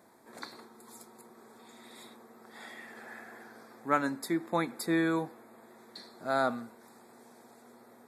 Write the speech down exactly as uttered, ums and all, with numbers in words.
Running two point two. Um,